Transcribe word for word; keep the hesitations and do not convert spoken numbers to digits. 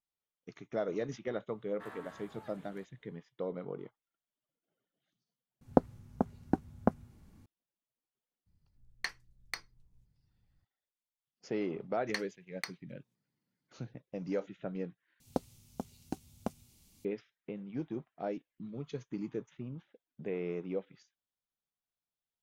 Es que claro, ya ni siquiera las tengo que ver porque las he visto tantas veces que me sé todo de memoria. Sí, varias veces llegaste al final. En The Office también. Es en YouTube hay muchas deleted scenes de The Office.